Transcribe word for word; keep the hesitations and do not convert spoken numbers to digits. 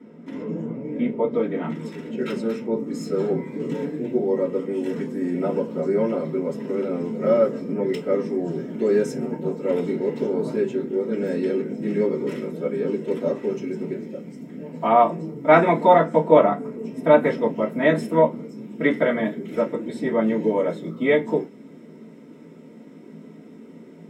i po toj dinamici. Čeka se još potpis ovog ugovora da bi biti nabavka aviona bila sprovedena do kraja. Mnogi kažu do jeseni to trebalo biti gotovo, sljedeće godine je li, ili ove godine u stvari, je li to tako, hoće li to biti tako? A, radimo korak po korak. Strateško partnerstvo, pripreme za potpisivanje ugovora su u tijeku.